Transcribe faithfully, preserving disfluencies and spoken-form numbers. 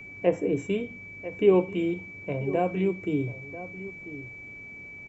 S A C, P O P and W P.